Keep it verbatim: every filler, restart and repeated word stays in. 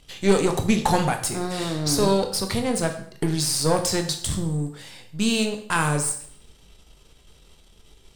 You're, you're being combative. Mm. So, so Kenyans have resorted to being as